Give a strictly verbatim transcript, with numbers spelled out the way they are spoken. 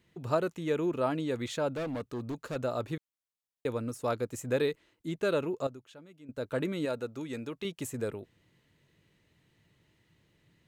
ಭಾರತೀಯರು ರಾಣಿಯ ವಿಷಾದ ಮತ್ತು ದುಃಖದ ಅಭಿವ್ಯಕ್ತಿಯನ್ನು ಸ್ವಾಗತಿಸಿದರೆ, ಇತರರು ಅದು ಕ್ಷಮೆಗಿಂತ ಕಡಿಮೆಯಾದದ್ದು ಎಂದು ಟೀಕಿಸಿದರು.